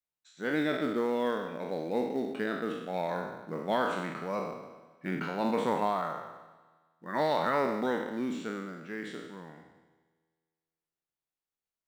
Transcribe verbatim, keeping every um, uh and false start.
Sitting at the door of a local campus bar, the Varsity Club, in Columbus, Ohio, when all hell broke loose in an adjacent room.